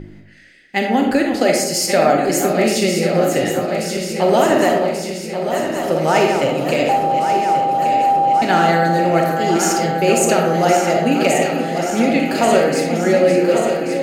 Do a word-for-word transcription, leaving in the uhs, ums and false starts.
And one good place to start is the region you live in. A lot of that, the light that you get, and I are in the Northeast, and based on the light that we get, muted colors really good.